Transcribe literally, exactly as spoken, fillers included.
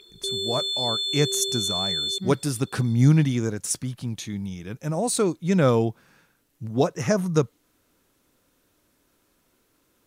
It's what are its desires? Mm. What does the community that it's speaking to need? And, and also, you know, what have the